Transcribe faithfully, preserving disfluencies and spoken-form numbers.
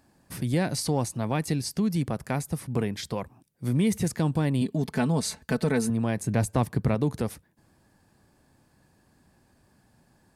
Я сооснователь студии подкастов Brainstorm. Вместе с компанией Утконос, которая занимается доставкой продуктов,